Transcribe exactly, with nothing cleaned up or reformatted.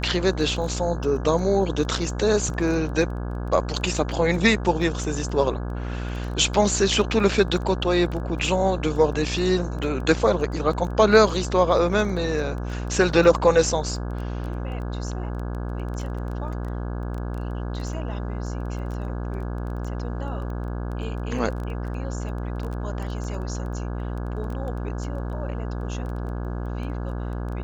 écrivait des chansons de- d'amour, de tristesse, que des- bah, pour qui ça prend une vie pour vivre ces histoires-là. Je pense que c'est surtout le fait de côtoyer beaucoup de gens, de voir des films. De... Des fois, ils, ils racontent pas leur histoire à eux-mêmes, mais euh, celle de leurs connaissances. Oui, mais tu sais, une certaine fois, tu sais, la musique, c'est c'est un peu, c'est un art. Et, et Ouais, écrire, c'est plutôt partager ses ressentis. Pour nous, on peut dire, oh, elle est trop jeune pour, pour vivre